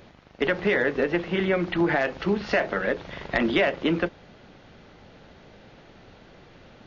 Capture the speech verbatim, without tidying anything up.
It appeared as if helium two had two separate and yet inter